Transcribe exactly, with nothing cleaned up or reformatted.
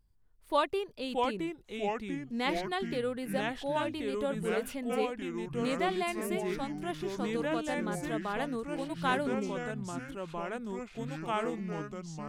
Fourteen eighteen national terrorism coordinator বলেছেন যে নেদারল্যান্ডসে সন্ত্রাসী সতর্কতার মাত্রা বাড়ানোর কোনো কারণ নেই।